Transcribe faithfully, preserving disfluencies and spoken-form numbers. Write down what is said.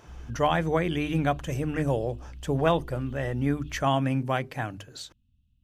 driveway leading up to Himley Hall to welcome their new charming Viscountess.